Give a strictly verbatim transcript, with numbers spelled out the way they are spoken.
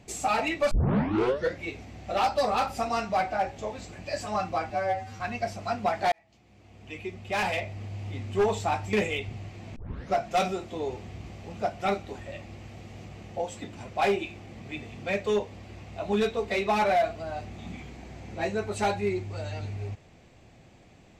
सारी बस करके रातों रात सामान बांटा है, चौबीस घंटे सामान बांटा है, खाने का सामान बांटा है। लेकिन क्या है कि जो साथी रहे उनका दर्द तो उनका दर्द तो है और उसकी भरपाई भी नहीं। मैं तो मुझे तो कई बार राजेंद्र प्रसाद जी